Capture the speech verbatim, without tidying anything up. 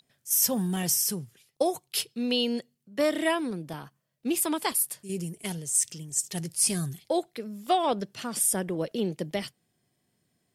sommarsol och min berömda midsommarfest. Det är din älsklingstradition. Och vad passar då inte bättre